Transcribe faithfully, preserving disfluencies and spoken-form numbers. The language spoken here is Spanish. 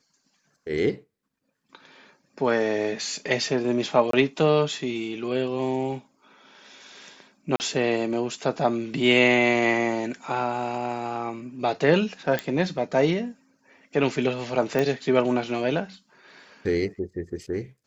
¿Eh? Pues ese es de mis favoritos y luego, no sé, me gusta también a Vatel, ¿sabes quién es? Bataille, que era un filósofo francés, escribe algunas novelas. Sí, sí, sí, sí, sí.